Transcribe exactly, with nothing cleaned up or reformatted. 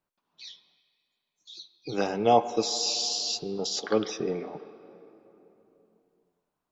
Dehneɣ tasnasɣalt-inu.